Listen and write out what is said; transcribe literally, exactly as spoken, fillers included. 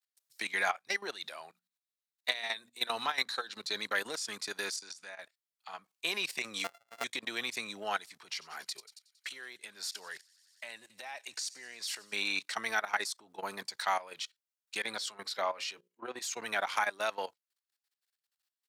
figured out. They really don't. And, you know, my encouragement to anybody listening to this is that um, anything you, you can do anything you want if you put your mind to it, period, end of story. And that experience for me coming out of high school, going into college, getting a swimming scholarship, really swimming at a high level,